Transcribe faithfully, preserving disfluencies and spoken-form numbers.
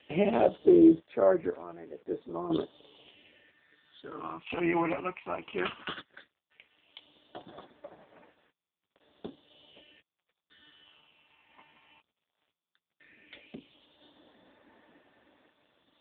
have the charger on it at this moment. So I'll show you what it looks like here.